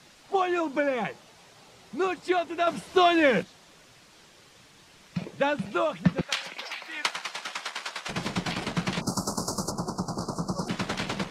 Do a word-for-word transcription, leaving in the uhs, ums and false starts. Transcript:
Понял, блядь? Ну чё ты там стонешь? Да сдохни ты там!